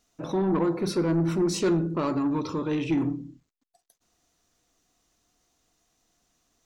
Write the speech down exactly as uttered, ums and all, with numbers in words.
apprendre que cela ne fonctionne pas dans votre région.